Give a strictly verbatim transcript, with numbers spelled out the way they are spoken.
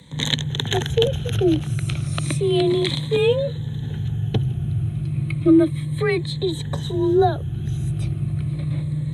Let's see if we can see anything. And the fridge is closed.